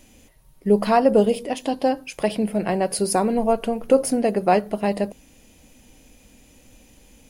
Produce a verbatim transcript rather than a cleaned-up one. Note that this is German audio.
Lokale Berichterstatter sprechen von einer Zusammenrottung dutzender gewaltbereiter